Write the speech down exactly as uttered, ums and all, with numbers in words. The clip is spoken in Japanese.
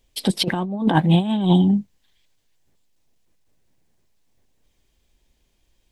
ちょっと違うもんだね。